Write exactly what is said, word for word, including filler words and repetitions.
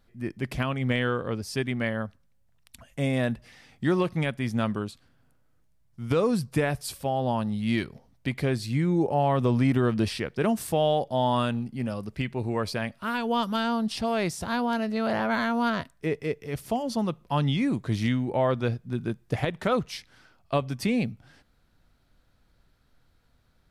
the, the county mayor or the city mayor, and you're looking at these numbers, those deaths fall on you because you are the leader of the ship. They don't fall on, you know, the people who are saying, I want my own choice. I want to do whatever I want. It, it, it falls on the on you because you are the, the, the, the head coach of the team.